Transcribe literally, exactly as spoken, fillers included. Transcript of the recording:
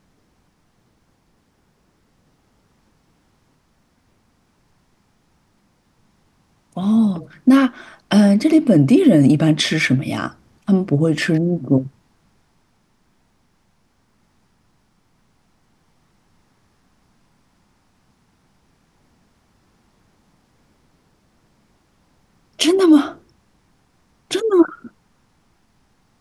哦，那嗯、呃这里本地人一般吃什么呀？他们不会吃那个。真的吗？真的吗？